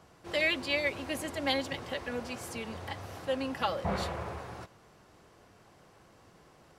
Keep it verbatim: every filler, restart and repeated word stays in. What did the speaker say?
Third year Ecosystem Management Technology student at Fleming College.